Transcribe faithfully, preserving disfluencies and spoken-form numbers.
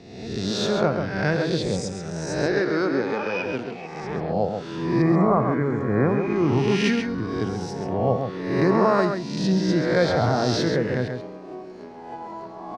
今ろくじゅうって言ってるんですけど、まあいちにちいっかいしかいっしゅうかんにいっかいしか